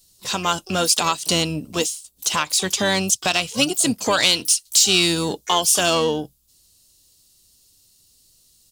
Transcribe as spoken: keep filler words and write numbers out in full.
come up most often with tax returns, but I think it's important to also